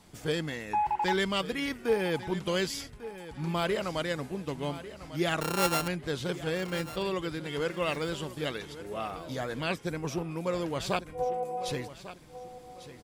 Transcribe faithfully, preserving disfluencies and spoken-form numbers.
F M, telemadrid punto es, mariano mariano punto com y arroba mentes F M en todo lo que tiene que ver con las redes sociales. Wow. Y además tenemos un número de WhatsApp, seis